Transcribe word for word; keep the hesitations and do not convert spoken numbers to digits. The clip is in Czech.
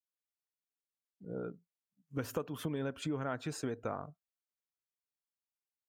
ve statusu nejlepšího hráče světa